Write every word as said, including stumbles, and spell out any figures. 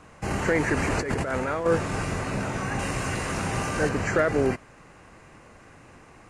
Train trip should take about an hour. I could travel